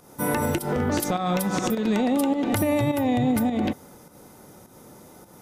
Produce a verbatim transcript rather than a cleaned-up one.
सांस लेते हैं